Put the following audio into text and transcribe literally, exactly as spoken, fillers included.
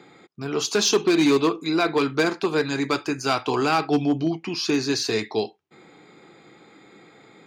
Nello stesso periodo il lago Alberto venne ribattezzato Lago Mobutu Sese Seko.